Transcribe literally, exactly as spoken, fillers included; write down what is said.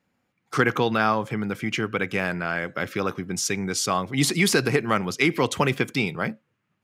critical now of him in the future. But again, I, I feel like we've been singing this song. You, you said the hit and run was April twenty fifteen, right?